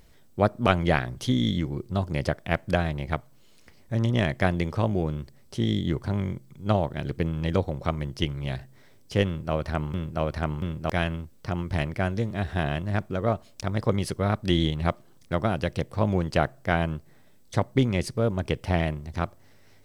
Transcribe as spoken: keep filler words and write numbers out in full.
วัดบางอย่างที่อยู่นอกเหนือจากแอปได้นะครับอันนี้เนี่ยการดึงข้อมูลที่อยู่ข้างนอกหรือเป็นในโลกของความเป็นจริงเนี่ยเช่นเราทำเราทำการทำแผนการเรื่องอาหารนะครับแล้วก็ทำให้คนมีสุขภาพดีนะครับเราก็อาจจะเก็บข้อมูลจากการช้อปปิ้งในซูเปอร์มาร์เก็ตแทนนะครับ